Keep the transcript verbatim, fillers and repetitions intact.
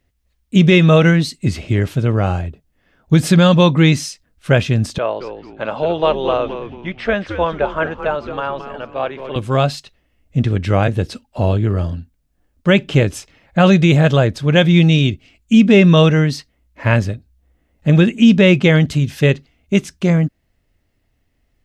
eBay Motors is here for the ride. With some elbow grease, fresh installs, and a whole lot of love, you transformed one hundred thousand miles and a body full of rust into a drive that's all your own. Brake kits, L E D headlights, whatever you need, eBay Motors has it. And with eBay Guaranteed Fit, it's guaranteed.